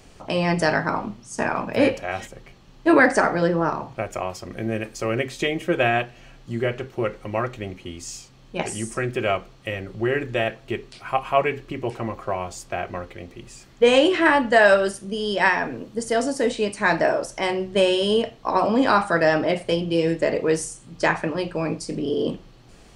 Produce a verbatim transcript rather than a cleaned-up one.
and at our home. So it, fantastic. It works out really well. That's awesome. And then, so in exchange for that, you got to put a marketing piece yes. that you printed up. And where did that get, how, how did people come across that marketing piece? They had those, the um, the sales associates had those, and they only offered them if they knew that it was definitely going to be